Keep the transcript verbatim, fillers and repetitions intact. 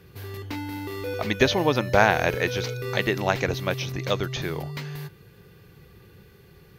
I mean, this one wasn't bad. It's just I didn't like it as much as the other two.